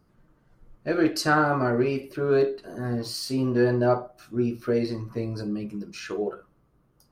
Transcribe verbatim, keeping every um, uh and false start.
Every time I read through it, I seem to end up rephrasing things and making them shorter.